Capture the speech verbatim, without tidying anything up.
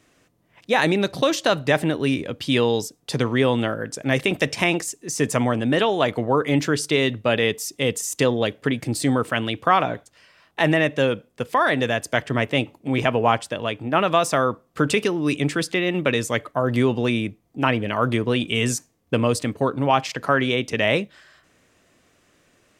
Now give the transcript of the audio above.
Yeah, I mean, the cloche stuff definitely appeals to the real nerds. And I think the tanks sit somewhere in the middle. Like, we're interested, but it's it's still like pretty consumer-friendly product. And then at the the far end of that spectrum, I think we have a watch that like none of us are particularly interested in, but is like arguably, not even arguably, is the most important watch to Cartier today.